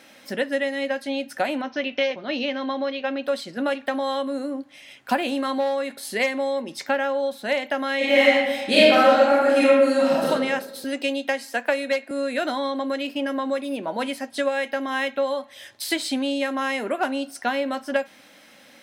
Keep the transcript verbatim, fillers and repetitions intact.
つれづれの枝地に使い祭りて、この家の守り神と静まりたまむ。彼今も行く末も道からを添えたまえで、家から高く広く骨や続けに立ち栄ゆべく、世の守り日の守りに守り幸はえたまえと、つせしみ山へおろがみ使い祭ら